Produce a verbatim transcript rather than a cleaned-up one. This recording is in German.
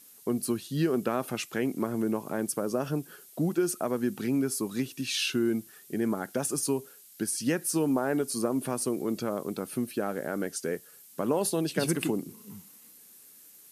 und so hier und da versprengt machen wir noch ein, zwei Sachen. Gut ist, aber wir bringen das so richtig schön in den Markt. Das ist so bis jetzt so meine Zusammenfassung unter, unter fünf Jahre Air Max Day. Balance noch nicht ganz gefunden.